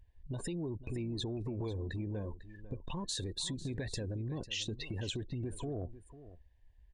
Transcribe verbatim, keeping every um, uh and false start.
Nothing will please all the world, you know, but parts of it suit me better than much that he has written before.